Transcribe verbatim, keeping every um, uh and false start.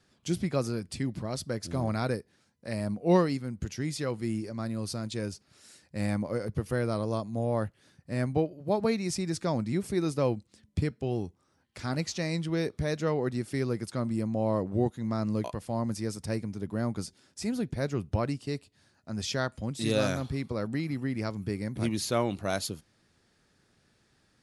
just because of the two prospects mm. going at it, um, or even Patricio v. Emmanuel Sanchez. Um, I, I prefer that a lot more. Um, but what way do you see this going? Do you feel as though Pitbull can exchange with Pedro, or do you feel like it's going to be a more working man-like oh. performance? He has to take him to the ground, because it seems like Pedro's body kick and the sharp punches yeah. he's landing on people are really, really having big impact. He was so impressive.